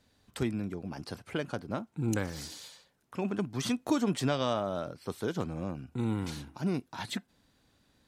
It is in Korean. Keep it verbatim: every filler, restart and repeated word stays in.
붙어 있는 경우 많잖아요. 플랜카드나. 네. 그런 거 좀 무심코 좀 지나갔었어요. 저는. 음. 아니 아직